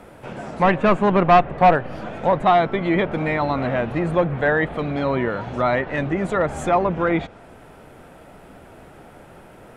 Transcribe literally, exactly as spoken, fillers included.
Marty, tell us a little bit about the putter. Well, Ty, I think you hit the nail on the head. These look very familiar, right? And these are a celebration